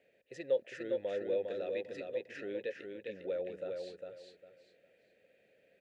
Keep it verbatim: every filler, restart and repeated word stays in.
Is it not true, my well-beloved, is it not true that it would be well with us?